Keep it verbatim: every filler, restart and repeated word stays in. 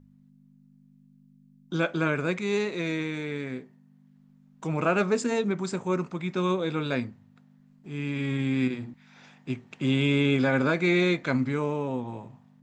La, la verdad que eh, como raras veces me puse a jugar un poquito el online. Y, y- y la verdad que cambió.